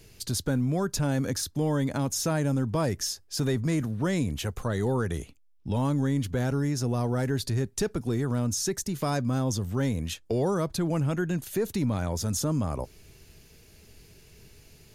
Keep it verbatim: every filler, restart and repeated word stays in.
to spend more time exploring outside on their bikes, so they've made range a priority. Long-range batteries allow riders to hit typically around sixty-five miles of range or up to one hundred fifty miles on some models.